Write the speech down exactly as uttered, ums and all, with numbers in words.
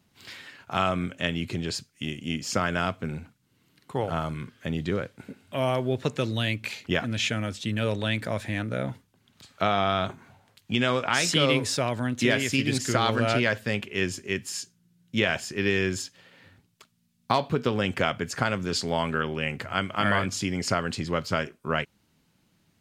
Um, and you can just you, you sign up and cool, um, and you do it. Uh, we'll put the link yeah. in the show notes. Do you know the link offhand though? Uh, you know, I seeding go, sovereignty. Yeah, seeding sovereignty. That. I think is it's yes, it is. I'll put the link up. It's kind of this longer link. I'm I'm right. on Seeding Sovereignty's website right.